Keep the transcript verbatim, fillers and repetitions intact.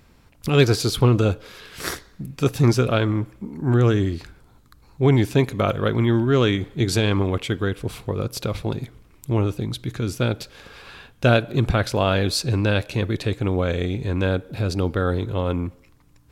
I think that's just one of the the things that I'm really, when you think about it, right, when you really examine what you're grateful for, that's definitely one of the things, because that that impacts lives, and that can't be taken away, and that has no bearing on